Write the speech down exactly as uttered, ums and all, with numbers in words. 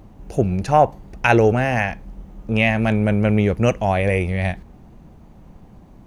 ผมชอบอโรมาเงี้ยมันมันมันมีแบบโน้ตออยอะไรอย่างเงี้ยฮะ